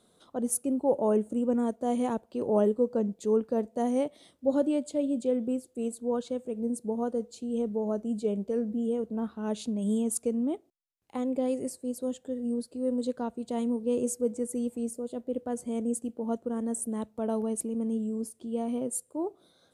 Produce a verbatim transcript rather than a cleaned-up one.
और स्किन को oil free बनाता है, आपके ऑयल को कंट्रोल करता है। बहुत ही अच्छा ये जेल बेस्ड फेस वॉश है। फ्रेगरेंस बहुत अच्छी है, बहुत ही जेंटल भी है, उतना हार्श नहीं है स्किन में। एंड गाइज इस फेस वॉश को यूज़ किए हुए मुझे काफ़ी टाइम हो गया, इस वजह से ये फेस वॉश अब मेरे पास है नहीं, इसकी बहुत पुराना स्नैप पड़ा हुआ है, इसलिए मैंने यूज़ किया है इसको।